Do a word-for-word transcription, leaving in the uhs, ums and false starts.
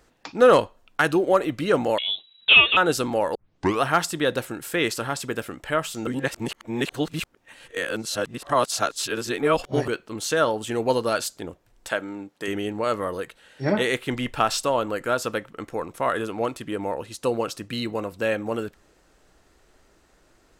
No, no, I don't want to be immortal. Man is immortal. There has to be a different face. There has to be a different person. And said these parts is it all about themselves. You know, whether that's you know Tim, Damien, whatever. Like yeah. it, it can be passed on. Like that's a big important part. He doesn't want to be immortal. He still wants to be one of them. One of the